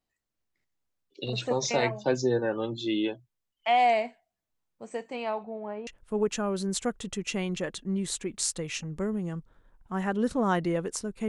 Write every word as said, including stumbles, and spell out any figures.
A gente Você tem consegue algum... fazer, né, num dia. É. Você tem algum aí? For which I was instructed to change at New Street Station, Birmingham. I had little idea of its location.